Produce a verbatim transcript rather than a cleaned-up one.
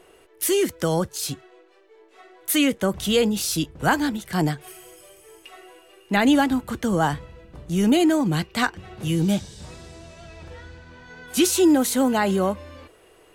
つゆと落ち、つゆと消えにし我が身かな。なにわのことは夢のまた夢。自身の生涯を